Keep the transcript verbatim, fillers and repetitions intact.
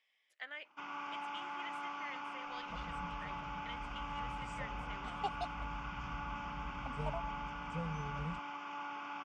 And I, it's easy to sit here and say, well, you shouldn't drink. And it's easy to sit here and say, well...